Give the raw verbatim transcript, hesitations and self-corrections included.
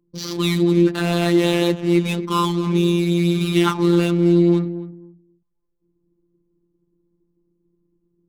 نُفَصِّلُ الْآيَاتِ لِقَوْمٍ يَعْلَمُونَ